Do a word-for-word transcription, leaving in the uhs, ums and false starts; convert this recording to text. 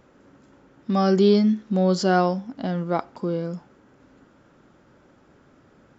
Merlyn Mozell and Racquel